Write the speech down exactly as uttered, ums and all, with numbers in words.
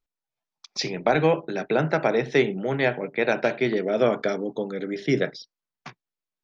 Sin embargo, la planta parece inmune a cualquier ataque llevado a cabo con herbicidas.